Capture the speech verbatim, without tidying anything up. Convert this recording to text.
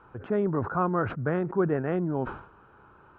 The Chamber of Commerce Banquet and Annual